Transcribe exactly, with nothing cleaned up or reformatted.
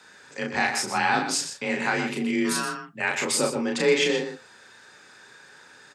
impacts labs and how you can use natural supplementation